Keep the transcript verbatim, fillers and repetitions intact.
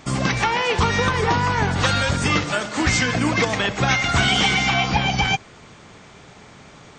Hey, rejoins là! Viens me dire un coup de genou dans mes parties.